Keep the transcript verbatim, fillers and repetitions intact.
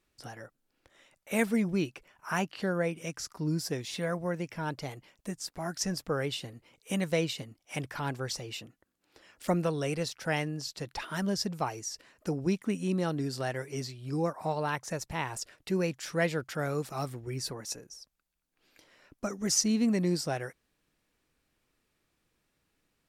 newsletter. Every week, I curate exclusive share-worthy content that sparks inspiration, innovation, and conversation. From the latest trends to timeless advice, the weekly email newsletter is your all-access pass to a treasure trove of resources. But receiving the newsletter